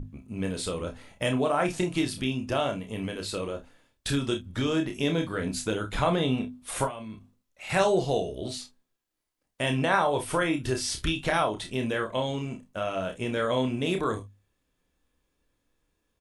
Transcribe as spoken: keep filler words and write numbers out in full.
Minnesota and what I think is being done in Minnesota to the good immigrants that are coming from hellholes and now afraid to speak out in their own uh, in their own neighborhood.